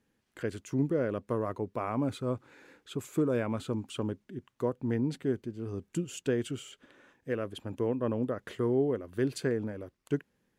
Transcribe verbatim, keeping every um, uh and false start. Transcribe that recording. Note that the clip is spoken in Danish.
Greta Thunberg eller Barack Obama, så, så føler jeg mig som, som et, et godt menneske, det er det, der hedder dydsstatus, eller hvis man beundrer nogen, der er kloge, eller veltalende, eller dygtige.